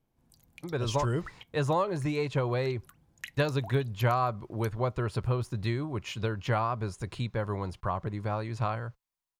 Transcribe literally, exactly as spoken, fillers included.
But That's as long, true. As long as the H O A does a good job with what they're supposed to do, which their job is to keep everyone's property values higher,